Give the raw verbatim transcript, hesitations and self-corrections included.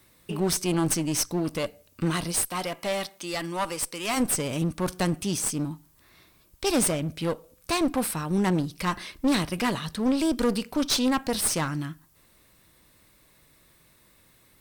I gusti non si discute, ma restare aperti a nuove esperienze è importantissimo. Per esempio, tempo fa un'amica mi ha regalato un libro di cucina persiana.